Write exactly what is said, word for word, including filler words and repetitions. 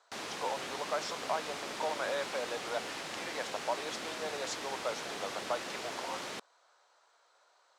On julkaissut aiemmin kolme E P-levyä. Kirjasta paljastui neljäs julkaisu nimeltä Kaikki mukaan.